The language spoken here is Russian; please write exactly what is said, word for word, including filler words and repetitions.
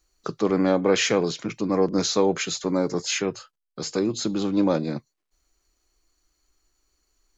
которыми обращалось международное сообщество на этот счет, остаются без внимания.